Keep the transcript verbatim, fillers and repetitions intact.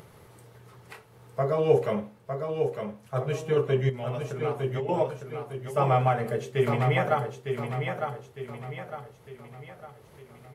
По головкам, по головкам, одна четвертая дюйма, одна четвертая головок, самая маленькая четыре миллиметра, четыре миллиметра, четыре миллиметра, четыре миллиметра.